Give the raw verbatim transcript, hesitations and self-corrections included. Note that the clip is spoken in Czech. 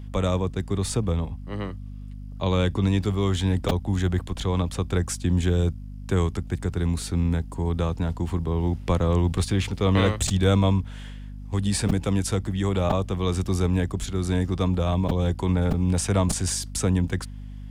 zapadávat jako do sebe, no. Mm-hmm. Ale jako není to vyloženě kalků, že bych potřeboval napsat track s tím, že tyjo, tak teďka tady musím jako dát nějakou fotbalovou paralelu. Prostě když mi to tam nějak mm. přijde, mám, hodí se mi tam něco takového dát a vyleze to ze mě jako přirozeně, jak to tam dám, ale jako ne, nesedám si s psaním textu.